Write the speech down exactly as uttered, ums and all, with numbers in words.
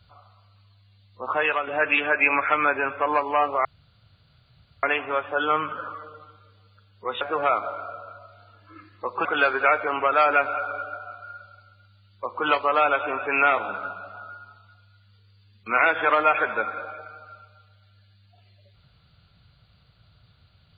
وخير الهدي هدي محمد صلى الله عليه وسلم وشرها وكل بدعة ضلالة وكل ضلالة في النار. معاشر الأحبة،